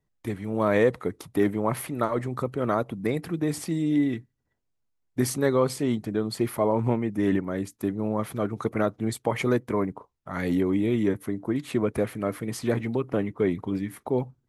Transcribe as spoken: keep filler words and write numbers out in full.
Teve uma época que teve uma final de um campeonato dentro desse, desse negócio aí, entendeu? Não sei falar o nome dele, mas teve uma final de um campeonato de um esporte eletrônico. Aí eu ia, ia, foi em Curitiba até a final, foi nesse Jardim Botânico aí. Inclusive ficou.